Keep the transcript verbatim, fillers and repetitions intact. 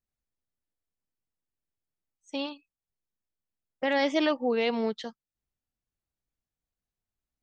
Sí, pero ese lo jugué mucho.